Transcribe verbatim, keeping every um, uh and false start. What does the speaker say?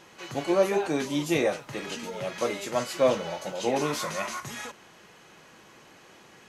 僕がよく ディージェー やってる時にやっぱり一番使うのはこのロールですよね。